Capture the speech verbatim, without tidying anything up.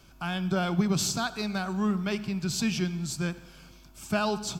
And uh, we were sat in that room making decisions that felt